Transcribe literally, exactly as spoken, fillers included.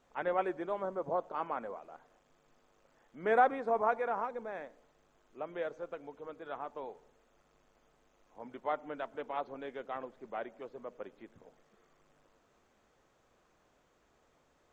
आने वाले दिनों में हमें बहुत काम आने वाला है। मेरा भी सौभाग्य रहा कि मैं लंबे अरसे तक मुख्यमंत्री रहा, तो होम डिपार्टमेंट अपने पास होने के कारण उसकी बारीकियों से मैं परिचित हूं।